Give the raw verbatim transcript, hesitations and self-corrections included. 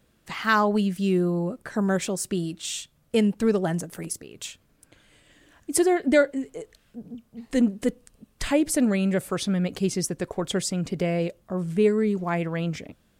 how we view commercial speech in through the lens of free speech. So there, there, the the types and range of First Amendment cases that the courts are seeing today are very wide ranging.